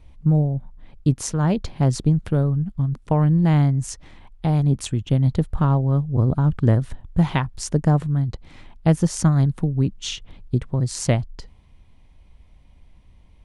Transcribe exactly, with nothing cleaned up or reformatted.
More, its light has been thrown on foreign lands, and its regenerative power will outlive, perhaps, the government as a sign for which it was set.